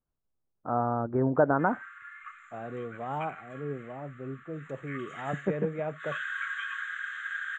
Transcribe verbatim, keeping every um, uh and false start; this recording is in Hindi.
आ, गेहूं का दाना। अरे वाह, अरे वाह, बिल्कुल सही। आप कह रहे हो कि आप कर